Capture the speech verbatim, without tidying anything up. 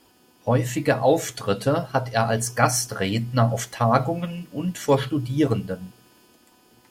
Häufige Auftritte hat er als Gastredner auf Tagungen und vor Studierenden.